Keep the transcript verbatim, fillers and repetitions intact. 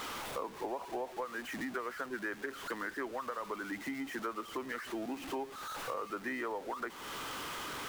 په وخت په وخت باندې چې د غشن د اپیکس کمیټې غونډه را بلل کیږي چې د څو میاشتو وروسته د دې یو غونډه